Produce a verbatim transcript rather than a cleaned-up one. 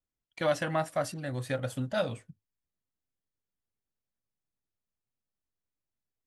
que va a ser más fácil negociar resultados.